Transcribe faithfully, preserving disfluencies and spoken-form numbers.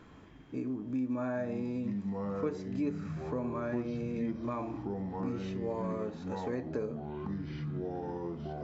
It would be my, would be my first gift from my mom, which was a sweater.